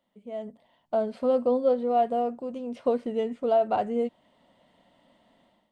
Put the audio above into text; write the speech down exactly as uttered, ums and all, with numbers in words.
每天，嗯，除了工作之外，都要固定抽时间出来把这些